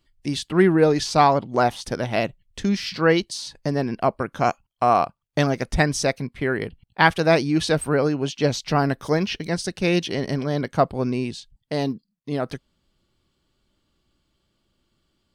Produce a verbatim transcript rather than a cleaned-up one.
these three really solid lefts to the head, two straights, and then an uppercut uh, in like a ten-second period. After that, Youssef really was just trying to clinch against the cage and, and land a couple of knees. And, you know, to